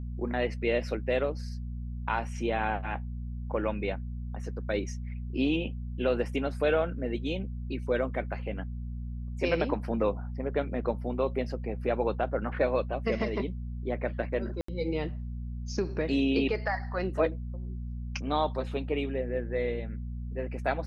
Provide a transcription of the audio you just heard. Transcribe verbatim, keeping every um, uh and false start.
una despedida de solteros hacia Colombia, hacia tu país. Y los destinos fueron Medellín y fueron Cartagena. Siempre okay. me confundo, siempre que me confundo pienso que fui a Bogotá, pero no fui a Bogotá, fui a Medellín y a Cartagena. Okay, genial, súper. ¿Y, ¿Y qué tal? Cuéntame. Fue, no, pues fue increíble, desde, desde que estábamos